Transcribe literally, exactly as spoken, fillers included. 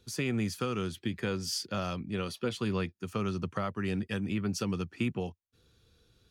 seeing these photos because, um, you know, especially like the photos of the property and, and even some of the people,